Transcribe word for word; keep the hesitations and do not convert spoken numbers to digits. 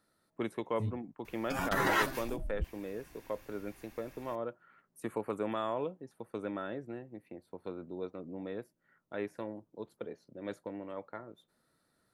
Por isso que eu cobro Sim. um pouquinho mais caro. Mas quando eu fecho o mês, eu cobro trezentos e cinquenta uma hora, se for fazer uma aula, e se for fazer mais, né? Enfim, se for fazer duas no mês, aí são outros preços, né? Mas como não é o caso...